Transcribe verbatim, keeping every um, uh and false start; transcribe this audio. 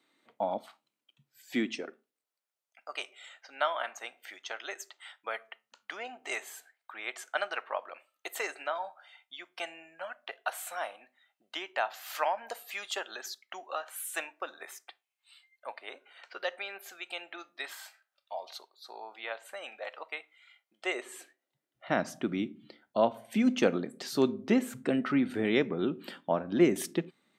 of future. Okay, so now I'm saying future list, but doing this creates another problem. It says now you cannot assign data from the future list to a simple list. Okay, so that means we can do this also. So we are saying that okay, this has to be a future list. So this country variable or list